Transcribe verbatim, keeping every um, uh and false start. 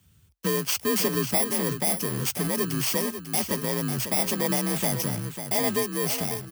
The exclusive manufacturer of batteries committed to safe, ethical, and responsible manufacturing. Elevate your style.